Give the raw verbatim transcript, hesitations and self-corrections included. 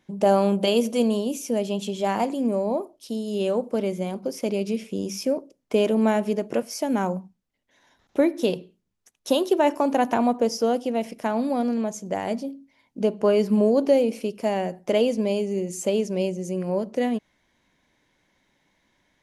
Então, desde o início, a gente já alinhou que eu, por exemplo, seria difícil ter uma vida profissional. Por quê? Quem que vai contratar uma pessoa que vai ficar um ano numa cidade, depois muda e fica três meses, seis meses em outra?